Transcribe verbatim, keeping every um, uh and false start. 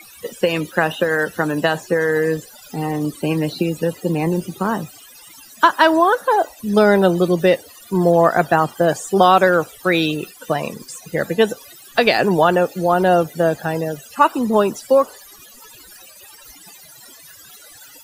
same pressure from investors and same issues with demand and supply. I, I want to learn a little bit more about the slaughter-free claims here, because again, one of one of the kind of talking points for